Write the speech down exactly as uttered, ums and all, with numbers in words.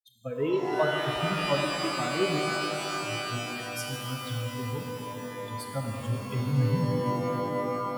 बड़े और कठिन प्रोजेक्ट के बारे में ऐसी बात जानते हो जिसका मुझे इल्म नहीं।